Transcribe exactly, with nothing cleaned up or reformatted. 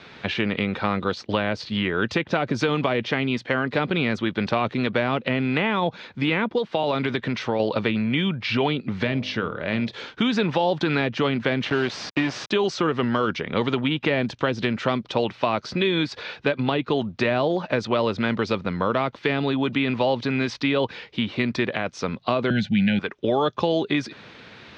in Congress last year. TikTok is owned by a Chinese parent company, as we've been talking about, and now the app will fall under the control of a new joint venture. And who's involved in that joint venture is still sort of emerging. Over the weekend, President Trump told Fox News that Michael Dell, as well as members of the Murdoch family, would be involved in this deal. He hinted at some others. We know that Oracle is